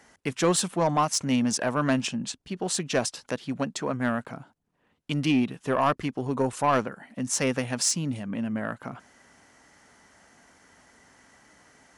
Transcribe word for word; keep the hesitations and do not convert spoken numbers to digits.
If Joseph Wilmot's name is ever mentioned, people suggest that he went to America. Indeed, there are people who go farther and say they have seen him in America.